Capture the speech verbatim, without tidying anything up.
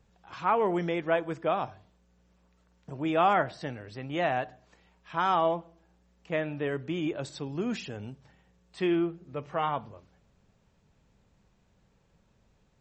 how are we made right with God? We are sinners, and yet, how can there be a solution to the problem?